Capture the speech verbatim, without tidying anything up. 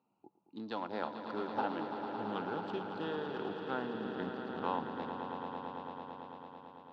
인정을 해요, 그 사람을. 정말로요? 실제 오프라인 멘트처럼 네.